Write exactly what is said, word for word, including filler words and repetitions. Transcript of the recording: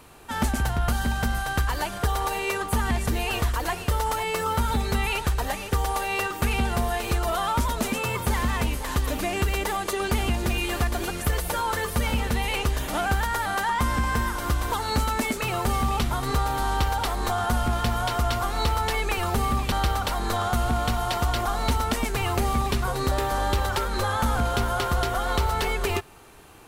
I like the way you touch me, I like the way you hold me, I like the way you feel when you hold me tight. But baby, don't you leave me, you got the looks that's so deceiving. Oh, amor in mi amor, amor, amor in mi amor, amor, amor in mi amor, amor, amor in mi.